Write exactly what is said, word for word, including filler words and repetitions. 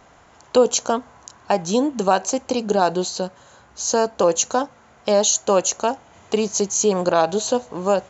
точка один двадцать три градуса с точка эш точка тридцать семь градусов в